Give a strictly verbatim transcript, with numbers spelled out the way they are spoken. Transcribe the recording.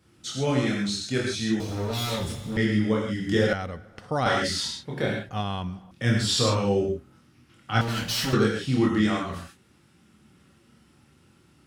Williams gives you a lot of maybe what you get out of Price. Okay. Um, and so I'm not sure that he would be on the